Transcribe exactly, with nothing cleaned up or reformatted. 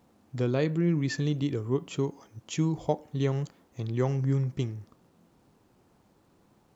The Library recently did A roadshow on Chew Hock Leong and Leong Yoon Pin